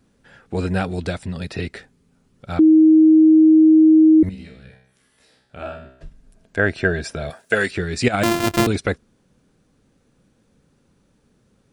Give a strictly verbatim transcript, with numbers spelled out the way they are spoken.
well, then that will definitely take uh, immediately. Uh, very curious, though. Very curious. Yeah, I really expect